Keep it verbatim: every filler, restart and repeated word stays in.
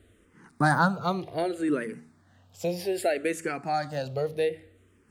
Like, I'm, I'm honestly, like, since it's, like, basically our podcast birthday,